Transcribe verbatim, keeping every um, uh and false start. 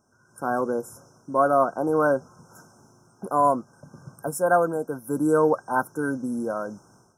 childish. But, uh, anyway, um, I said I would make a video after the, uh,